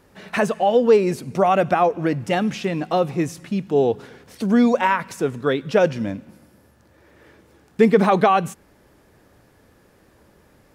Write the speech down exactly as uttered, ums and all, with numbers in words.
has always brought about redemption of his people through acts of great judgment. Think of how God's